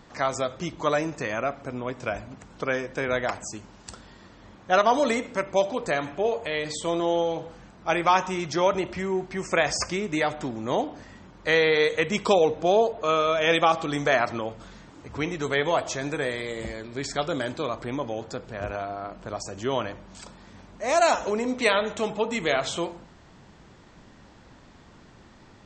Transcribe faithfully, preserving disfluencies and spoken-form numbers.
casa piccola intera per noi tre, tre, tre ragazzi. Eravamo lì per poco tempo e sono arrivati i giorni più, più freschi di autunno e, e di colpo uh, è arrivato l'inverno e quindi dovevo accendere il riscaldamento la prima volta per, uh, per la stagione. Era un impianto un po' diverso